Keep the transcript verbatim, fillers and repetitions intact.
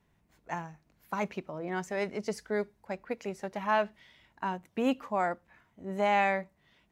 uh, five people, you know, so it, it just grew quite quickly. So to have uh, the B Corp there